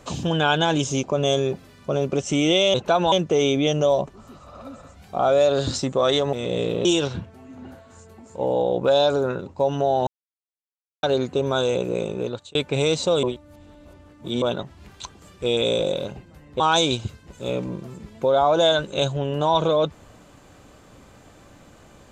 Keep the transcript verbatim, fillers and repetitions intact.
un análisis con el, con el presidente. Estamos y viendo a ver si podíamos eh, ir o ver cómo el tema de, de, de los cheques, eso, y, y bueno, eh, ahí, eh, por ahora es un no rotundo.